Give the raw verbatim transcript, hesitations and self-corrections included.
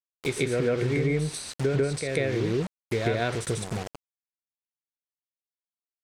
If your dreams don't scare you, they are too small.